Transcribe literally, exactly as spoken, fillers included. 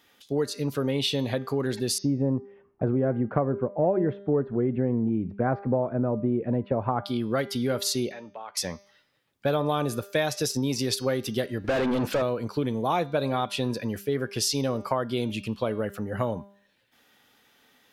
Sports Information headquarters this season, as we have you covered for all your sports wagering needs: basketball, M L B, N H L hockey, right to U F C and boxing. BetOnline is the fastest and easiest way to get your betting info, including live betting options and your favorite casino and card games you can play right from your home.